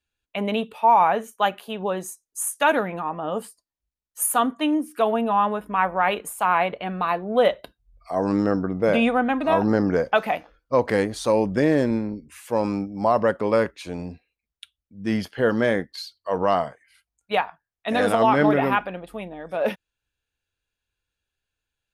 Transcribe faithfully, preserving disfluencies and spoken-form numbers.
And then he paused, like he was stuttering almost. Something's going on with my right side and my lip. I remember that. Do you remember that? I remember that. Okay. Okay. So then from my recollection, these paramedics arrive. Yeah. And there's and a lot more that them, happened in between there, but.